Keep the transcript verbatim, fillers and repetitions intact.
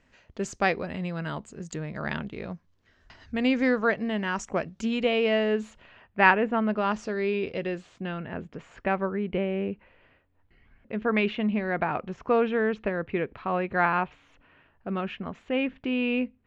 despite what anyone else is doing around you. Many of you have written and asked what D-Day is. That is on the glossary. It is known as Discovery Day. Information here about disclosures, therapeutic polygraphs, emotional safety,